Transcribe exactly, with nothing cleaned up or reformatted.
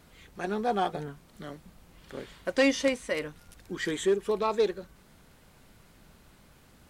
Mas não dá nada. Não. não. Pois. Então e o cheiceiro? O cheiceiro só dá a verga.